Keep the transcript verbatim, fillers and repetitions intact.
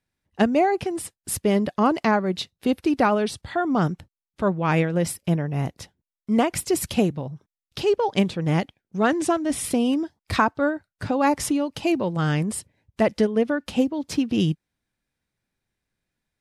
Americans spend on average fifty dollars per month for wireless internet. Next is cable. Cable internet runs on the same copper coaxial cable lines that deliver cable T V.